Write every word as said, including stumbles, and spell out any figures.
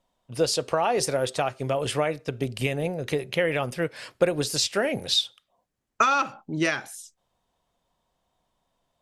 the surprise that I was talking about was right at the beginning. Okay, it carried on through, but it was the strings. Oh, yes.